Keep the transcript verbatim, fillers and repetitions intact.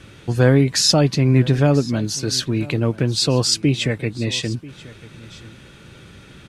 Very exciting new developments this week in open source speech recognition.